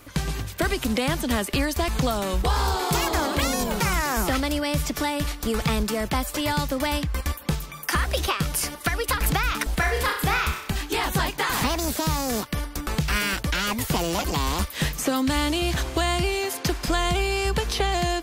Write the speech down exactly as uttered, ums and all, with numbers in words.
Furby can dance and has ears that glow. Whoa! So many ways to play, you and your bestie all the way. Copycat! Furby talks back! Furby talks back! Yeah, it's like that! Furby say, uh, absolutely. So many ways to play with Chip.